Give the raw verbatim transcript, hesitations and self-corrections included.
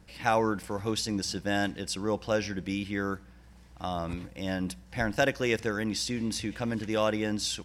Howard, for hosting this event. It's a real pleasure to be here. Um, and parenthetically, if there are any students who come into the audience